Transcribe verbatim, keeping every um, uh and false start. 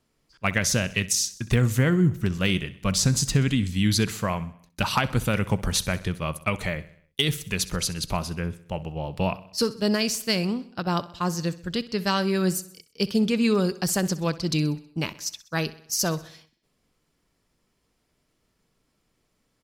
Like I said, it's they're very related, but sensitivity views it from the hypothetical perspective of, okay, if this person is positive, blah, blah, blah, blah. So the nice thing about positive predictive value is it can give you a, a sense of what to do next, right? So